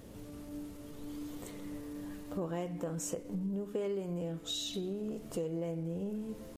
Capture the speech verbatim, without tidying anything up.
Pour être dans cette nouvelle énergie de l'année